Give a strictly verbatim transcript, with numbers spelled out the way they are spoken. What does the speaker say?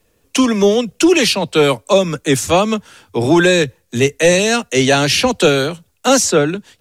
tout le monde, tous les chanteurs, hommes et femmes, roulaient les airs et il y a un chanteur, un seul,